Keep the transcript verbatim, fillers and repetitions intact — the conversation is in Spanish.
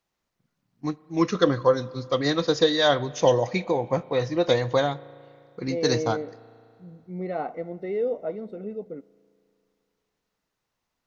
Mu- mucho que mejor. Entonces también no sé si hay algún zoológico o cosas por decirlo, también fuera, fuera interesante. Eh, Mira, en Montevideo hay un zoológico, pero